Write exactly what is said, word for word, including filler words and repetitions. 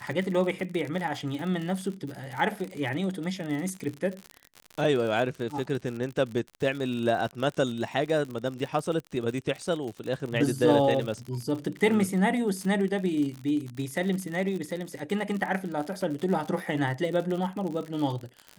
الحاجات اللي هو بيحب يعملها عشان يأمن نفسه بتبقى عارف يعني ايه اوتوميشن، يعني ايه سكريبتات. ايوه ايوه عارف اه فكره ان انت بتعمل اتمته لحاجه ما دام دي حصلت يبقى دي تحصل وفي الاخر نعيد الدايره تاني بالظبط مثلا. بالظبط بترمي امم سيناريو، والسيناريو ده بي بي بيسلم سيناريو بيسلم س... اكنك انت عارف اللي هتحصل، بتقول له هتروح هنا هتلاقي باب لونه احمر وباب لونه اخضر،